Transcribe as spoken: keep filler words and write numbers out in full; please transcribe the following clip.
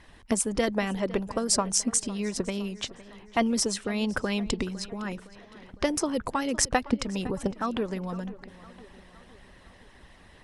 As the dead man had been close on sixty years of age, and Missus Vrain claimed to be his wife, Denzil had quite expected to meet with an elderly woman.